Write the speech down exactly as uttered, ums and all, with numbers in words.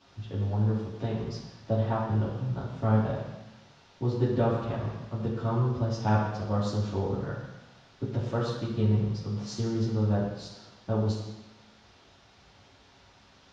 and wonderful things that happened upon that Friday was the dovetailing of the commonplace habits of our social order with the first beginnings of the series of events that was